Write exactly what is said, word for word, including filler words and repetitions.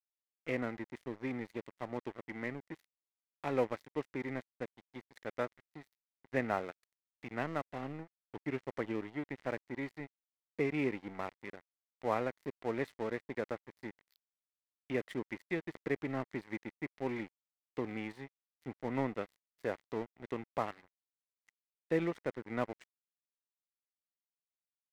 έναντι της οδύνης για το χαμό του αγαπημένου της, αλλά ο βασικός πυρήνας της αρχικής της κατάστασης δεν άλλαξε. Την Άννα Πάνου, ο κύριος Παπαγεωργίου την χαρακτηρίζει περίεργη μάρτυρα, που άλλαξε πολλές φορές την κατάστασή της. Η αξιοπιστία της πρέπει να αμφισβητηθεί πολύ, τονίζει, συμφωνώντας σε αυτό με τον Πάνου. Τέλος, κατά την άποψη